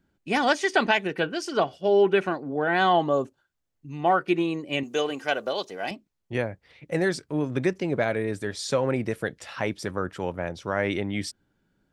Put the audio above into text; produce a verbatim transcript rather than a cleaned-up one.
Yeah, let's just unpack this, because this is a whole different realm of marketing and building credibility, right? Yeah. And there's, well, the good thing about it is there's so many different types of virtual events, right? And you